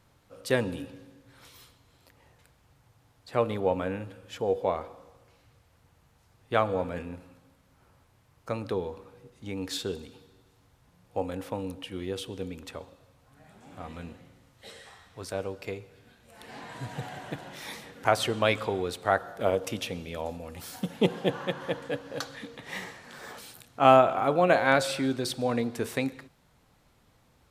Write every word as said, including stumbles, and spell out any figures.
真理。求你我们说话，让我们更多认识你。我们奉主耶稣的名求，阿门。Was that okay? Pastor Michael was pract- uh, teaching me all morning. uh, I want to ask you this morning to think